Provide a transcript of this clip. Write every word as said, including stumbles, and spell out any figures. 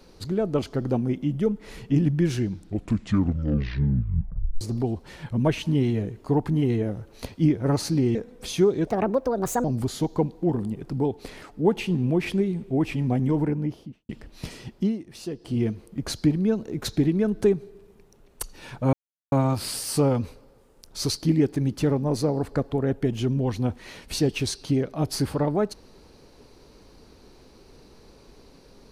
Взгляд, даже когда мы идем или бежим. Был мощнее, крупнее и рослее. Все это работало на самом высоком уровне. Это был очень мощный, очень маневренный хищник. И всякие эксперимент, эксперименты э, с, со скелетами тираннозавров, которые, опять же, можно всячески оцифровать.